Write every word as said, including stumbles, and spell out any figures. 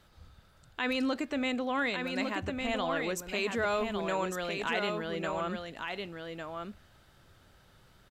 I mean, look at The Mandalorian. I mean, when they had the, the panel. It was Pedro, who no one really, I didn't really know him. I didn't really know him.